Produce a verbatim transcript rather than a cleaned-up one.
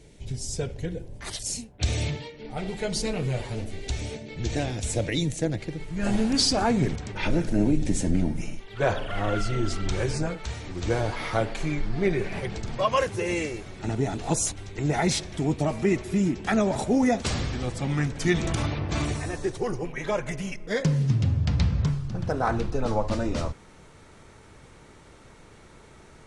لسه بكده. عنده كام سنة ده يا حنفي؟ بتاع سبعين سنة كده يعني لسه عيل. حضرتك ناويين تسميهم ايه؟ ده عزيز من العزة وده حكيم من الحكمة. بأمارة ايه؟ أنا بيع القصر اللي عشت وتربيت فيه أنا وأخويا. إذا طمنتني أنا اديتهولهم إيجار جديد. إيه؟ أنت اللي علمتنا الوطنية.